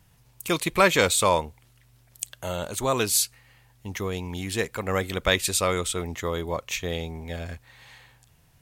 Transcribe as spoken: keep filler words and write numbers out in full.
guilty pleasure song. Uh, as well as enjoying music on a regular basis, I also enjoy watching uh,